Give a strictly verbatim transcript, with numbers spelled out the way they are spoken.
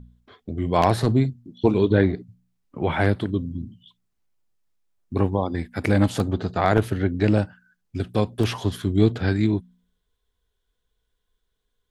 وبيبقى عصبي وخلقه ضيق وحياته بتبوظ. برافو عليك، هتلاقي نفسك بتتعارف الرجالة اللي بتقعد تشخص في بيوتها دي و...